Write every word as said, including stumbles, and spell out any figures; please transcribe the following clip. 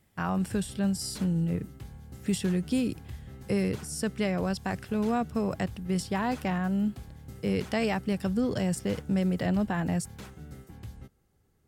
arvefødslens sådan, øh, fysiologi, øh, så bliver jeg jo også bare klogere på, at hvis jeg gerne, øh, da jeg bliver gravid og jeg slet, med mit andet barn, er